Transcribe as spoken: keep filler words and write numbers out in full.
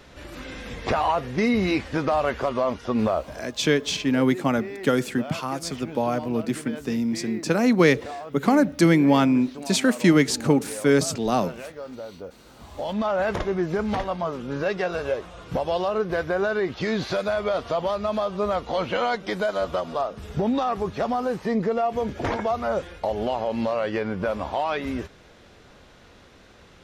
At church, you know, we kind of go through parts of the Bible or different themes, and today we're we're kind of doing one just for a few weeks called First Love. Onlar hepsi bizim malımız, bize gelecek. Babaları, dedeleri iki yüz sene evvel sabah namazına koşarak giden adamlar. Bunlar bu Kemalist inkılabın kurbanı. Allah onlara yeniden hay